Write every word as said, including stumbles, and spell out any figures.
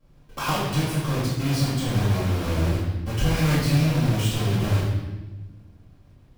How difficult is it to live in a way? The twenty nineteen understood